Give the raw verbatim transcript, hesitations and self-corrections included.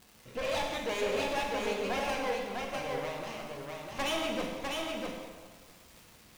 Day after day, week after week, month after week, month after week, finally, finally,